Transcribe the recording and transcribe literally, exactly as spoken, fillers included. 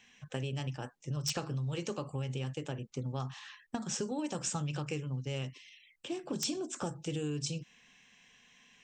あったり何かっていうのを近くの森とか公園でやってたりっていうのは、なんかすごいたくさん見かけるので、結構ジム使ってる人